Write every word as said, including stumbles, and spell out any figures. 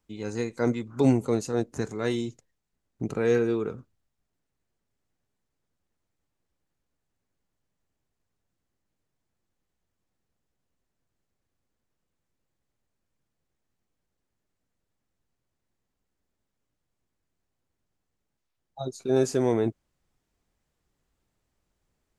Y hace cambio y boom, comienza a meterla ahí re duro. Ah, es que en ese momento.